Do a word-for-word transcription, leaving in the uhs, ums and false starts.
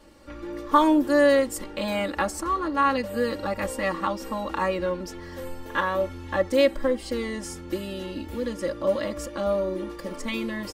Home Goods, and I saw a lot of good, like I said, household items. I, I did purchase the, what is it, O X O containers.